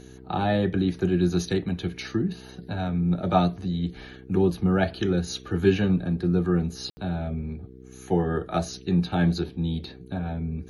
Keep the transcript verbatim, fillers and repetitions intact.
I believe that it is a statement of truth um, about the Lord's miraculous provision and deliverance um, for us in times of need. Um,